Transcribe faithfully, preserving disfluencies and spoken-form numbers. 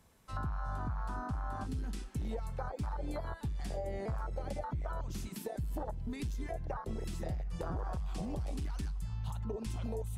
Yaga ya ya, yaga ya ya. She said fuck me, she damn me said. My gal, I don't know.